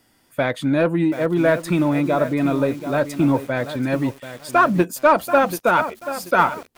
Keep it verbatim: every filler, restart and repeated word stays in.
faction. Every every Latino ain't gotta be in a Latino faction. Every stop it, stop, stop, stop it, stop it.